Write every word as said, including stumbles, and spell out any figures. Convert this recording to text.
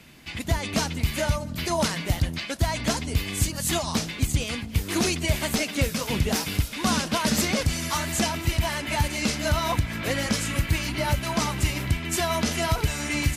그달 것들도 또 한다는 너 달 것들 씹어줘 이젠 그 위대한 세계로 온다 말하지 어차피 망가지고 왜냐면 숨을 필요도 없지 좀 더 흐리지